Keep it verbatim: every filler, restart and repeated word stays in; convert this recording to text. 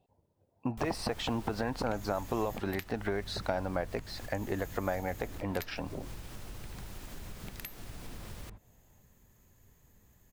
This section presents an example of related rates kinematics and electromagnetic induction.